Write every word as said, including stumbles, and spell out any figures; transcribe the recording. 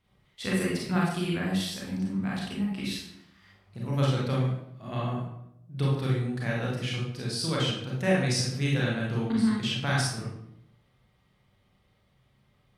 És ez egy nagy kihívás szerintem bárkinek is. Én olvasgattam a doktori munkádat, és ott szó esett a természetvédelemmel dolgozunk, uh-huh. és a pásztorok.